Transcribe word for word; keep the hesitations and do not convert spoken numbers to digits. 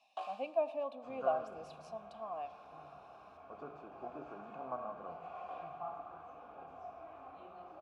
I think I failed to realize this for some time. 어쩐지 거기서 일하만 하더라고.